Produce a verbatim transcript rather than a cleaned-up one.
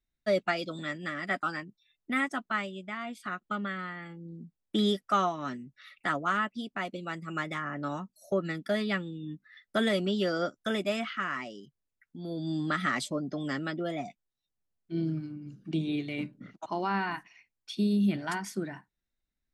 เคยไปตรงนั้นนะแต่ตอนนั้นน่าจะไปได้สักประมาณปีก่อนแต่ว่าพี่ไปเป็นวันธรรมดาเนาะคนมันก็ยังก็เลยไม่เยอะก็เลยได้ถ่ายมุมมหาชนตรงนั้นมาด้วยแหละอืมดีเลยเพราะว่าที่เห็นล่าสุดอะ